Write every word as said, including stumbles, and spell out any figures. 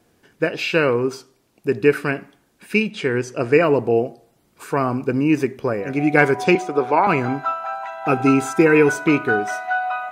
that shows the different features available from the music player. I'll give you guys a taste of the volume of these stereo speakers.